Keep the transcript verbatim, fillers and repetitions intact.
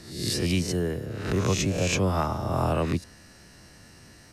sedíte pri počítačoch a, a robiť